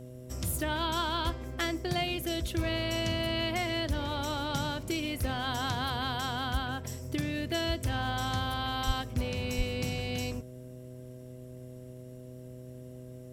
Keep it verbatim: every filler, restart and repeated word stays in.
Star and blaze a trail of desire through the darkness.